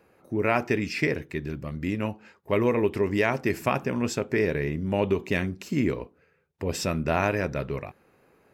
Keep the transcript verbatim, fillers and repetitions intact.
Curate ricerche del bambino, qualora lo troviate fatemelo sapere in modo che anch'io possa andare ad adorare.